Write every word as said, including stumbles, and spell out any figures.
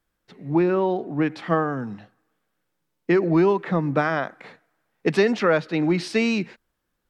will return. It will come back. It's interesting. We see